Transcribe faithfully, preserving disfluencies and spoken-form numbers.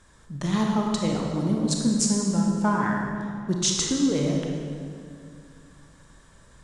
That hotel, when it was consumed by fire, which to it